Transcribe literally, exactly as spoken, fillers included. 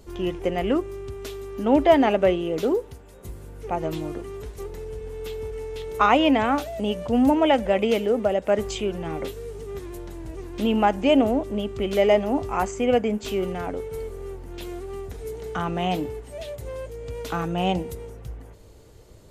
కీర్తనలు నూట నలభై ఏడు పదమూడు. ఆయన నీ గుమ్మముల గడియలు బలపరిచి ఉన్నాడు, నీ మధ్యను నీ పిల్లలను ఆశీర్వదించి ఉన్నాడు. Amen, amen.